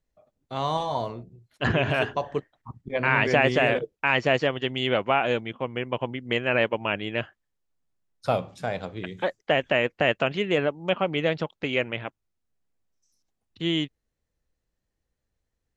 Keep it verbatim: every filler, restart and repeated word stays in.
อ๋อรู้สึกป๊อปปูล่าเดือนอ่านั้นเดือใช่ใช่นนี้อะไรอ่าใช่ใช่มันจะมีแบบว่าเออมีคอมเมนต์บางคอมเมนต์อะไรประมาณนี้นะครับใช่ครับพี่เอ้ยแต่แต่แต่ตอนที่เรียนแล้วไม่ค่อยมีเรื่องชกตีกันไหมครับที่